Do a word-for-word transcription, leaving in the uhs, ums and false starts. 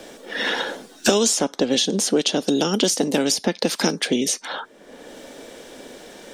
Those subdivisions which are the largest in their respective countries